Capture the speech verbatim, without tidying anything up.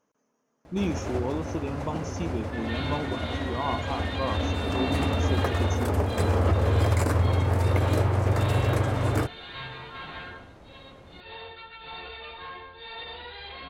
隶属俄罗斯联邦西北部联邦管区阿尔汉格尔斯克州地理设计特区。